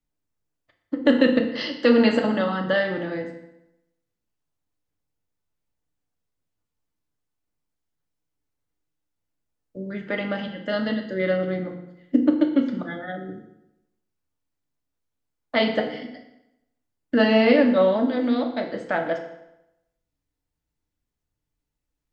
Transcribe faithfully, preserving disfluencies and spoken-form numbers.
Te unes a una banda de una vez. Uy, pero imagínate donde no tuvieras ritmo. Mal. Ahí está. Eh, No, no, no. Están las